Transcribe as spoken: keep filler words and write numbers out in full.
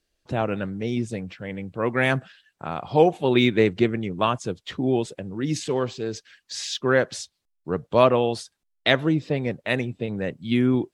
out an amazing training program. Uh, hopefully, they've given you lots of tools and resources, scripts, rebuttals, everything and anything that you